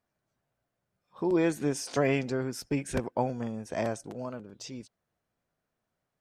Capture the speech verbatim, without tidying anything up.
"Who is this stranger who speaks of omens?" asked one of the chiefs.